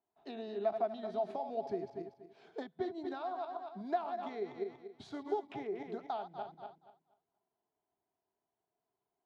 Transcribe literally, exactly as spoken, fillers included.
Et la famille, les enfants montaient. Et Pénina narguait, se moquait de Anne.